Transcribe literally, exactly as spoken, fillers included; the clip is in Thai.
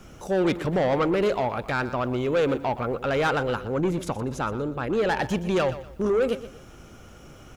โควิดเขาบอกว่ามันไม่ได้ออกอาการตอนนี้เว้ยมันออกหลังระยะหลังๆวันที่สิบสอง สิบสามต้นไปนี่อะไรอาทิตย์เดียวมึงรู้ได้ไง